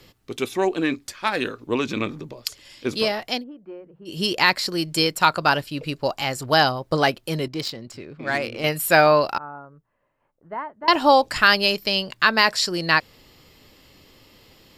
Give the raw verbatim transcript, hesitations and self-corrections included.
But to throw an entire religion under the bus is yeah, bad. And he did. He, he actually did talk about a few people as well, but like in addition to, right? Mm-hmm. And so um, that that whole Kanye thing, I'm actually not